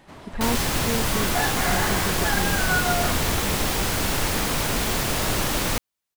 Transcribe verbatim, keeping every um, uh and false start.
He passed through the beach and entered the